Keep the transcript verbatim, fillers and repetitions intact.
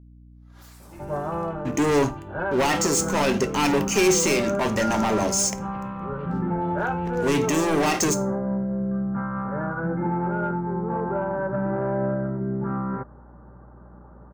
do what is called the allocation of the normal loss. We do what is